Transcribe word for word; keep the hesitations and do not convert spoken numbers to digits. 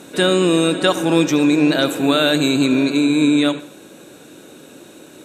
تخرج من أفواههم إن